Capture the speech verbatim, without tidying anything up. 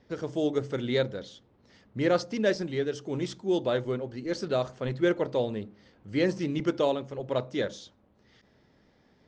gevolge vir leerders. Meer as tien duisend leerders kon nie skool bywoon op die eerste dag van die tweede kwartaal nie, weens die nie betaling van operateurs.